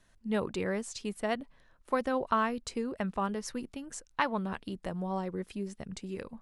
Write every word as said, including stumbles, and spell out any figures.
"No, dearest," he said, "for though I, too, am fond of sweet things, I will not eat them while I refuse them to you."